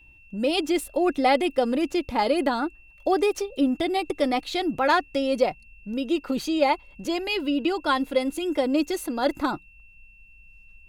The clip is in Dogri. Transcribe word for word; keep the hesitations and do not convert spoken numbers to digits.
में जिस होटलै दे कमरे च ठैह्रे दा आं, ओह्दे च इंटरनैट्ट कनैक्शन बड़ा तेज ऐ। मिगी खुशी ऐ जे में वीडियो कान्फ्रैंसिंग करने च समर्थ आं।